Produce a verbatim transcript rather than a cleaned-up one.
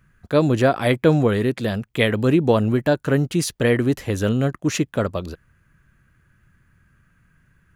म्हाका म्हज्या आयटम वळेरेंतल्यान Cadbury Bournvita crunchy spread with hazelnut कुशीक काडपाक जाय.